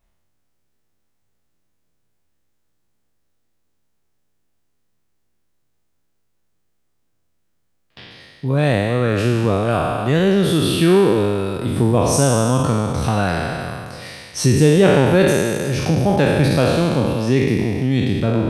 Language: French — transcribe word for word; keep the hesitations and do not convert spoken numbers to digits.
Ouais, ouais, je vois. Alors, les réseaux sociaux, euh, il faut voir ça vraiment comme un travail. C'est-à-dire qu'en fait, je comprends ta frustration quand tu disais que tes contenus n'étaient pas beaucoup